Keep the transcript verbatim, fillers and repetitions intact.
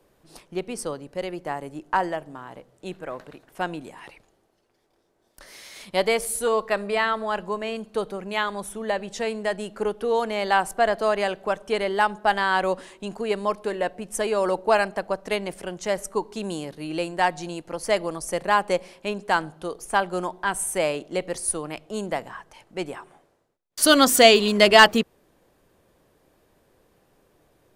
gli episodi per evitare di allarmare i propri familiari. E adesso cambiamo argomento, torniamo sulla vicenda di Crotone, la sparatoria al quartiere Lampanaro in cui è morto il pizzaiolo quarantaquattrenne Francesco Chimirri. Le indagini proseguono serrate e intanto salgono a sei le persone indagate. Vediamo. Sono sei gli indagati